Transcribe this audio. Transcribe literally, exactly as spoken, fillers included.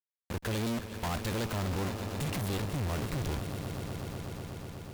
അടുക്കളയിൽ പാറ്റകളെ കാണുമ്പോൾ എനിക്ക് വെറുതെ മടുപ്പ് തോന്നും.